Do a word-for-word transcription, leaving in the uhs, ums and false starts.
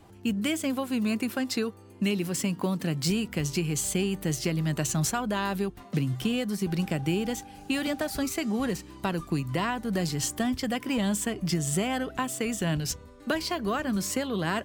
e desenvolvimento infantil. Nele você encontra dicas de receitas de alimentação saudável, brinquedos e brincadeiras e orientações seguras para o cuidado da gestante e da criança de zero a seis anos. Baixe agora no celular